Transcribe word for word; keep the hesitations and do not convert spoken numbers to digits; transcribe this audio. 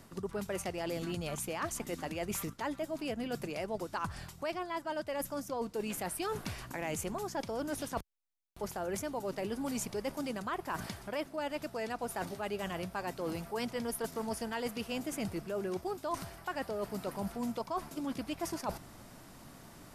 Grupo Empresarial en Línea S A, Secretaría Distrital de Gobierno y Lotería de Bogotá. Juegan las baloteras con su autorización. Agradecemos a todos nuestros apostadores en Bogotá y los municipios de Cundinamarca. Recuerde que pueden apostar, jugar y ganar en Pagatodo. Encuentren nuestros promocionales vigentes en w w w punto pagatodo punto com punto co y multiplica sus apuestas.